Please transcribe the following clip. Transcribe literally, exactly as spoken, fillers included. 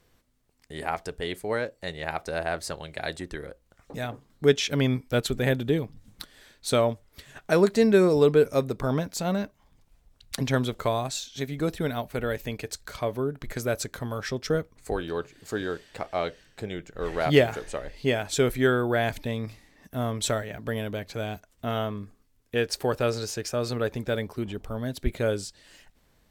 you have to pay for it, and you have to have someone guide you through it. Yeah, which, I mean, that's what they had to do. So I looked into a little bit of the permits on it in terms of costs. If you go through an outfitter, I think it's covered because that's a commercial trip. For your for your uh, canoe or rafting yeah. trip, sorry. Yeah, so if you're rafting, um, sorry, yeah, bringing it back to that, um, it's four thousand dollars to six thousand dollars, but I think that includes your permits because